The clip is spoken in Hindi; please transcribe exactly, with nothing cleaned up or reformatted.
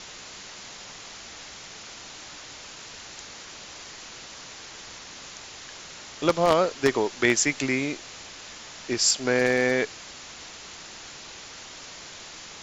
मतलब हाँ देखो बेसिकली इसमें